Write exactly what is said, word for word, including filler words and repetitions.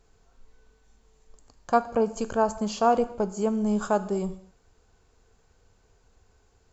как пройти красный шарик подземные ходы